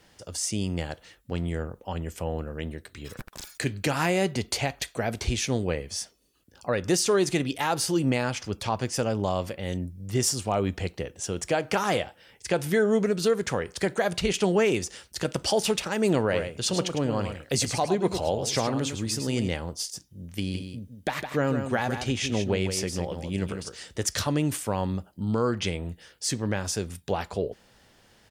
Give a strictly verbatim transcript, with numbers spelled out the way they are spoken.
of seeing that when you're on your phone or in your computer. Could Gaia detect gravitational waves? All right, this story is going to be absolutely mashed with topics that I love, and this is why we picked it. So it's got Gaia, it's got the Vera Rubin Observatory, it's got gravitational waves, it's got the pulsar timing array. Right. There's so, so much, much going, going on here. As you As probably, probably recall, recall, astronomers, astronomers recently announced the background, background gravitational, gravitational wave, wave signal of the universe, universe that's coming from merging supermassive black holes.